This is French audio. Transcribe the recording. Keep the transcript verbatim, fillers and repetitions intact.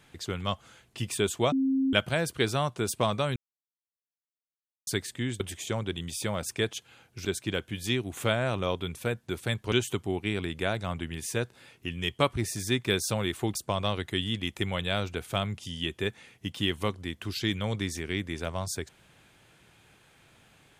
sexuellement qui que ce soit. La presse présente cependant une s'excuse de la production de l'émission à sketch de ce qu'il a pu dire ou faire lors d'une fête de fin de projet juste pour rire les gags en deux mille sept. Il n'est pas précisé quels sont les faux cependant recueillis les témoignages de femmes qui y étaient et qui évoquent des touchés non désirés, des avances sexuelles.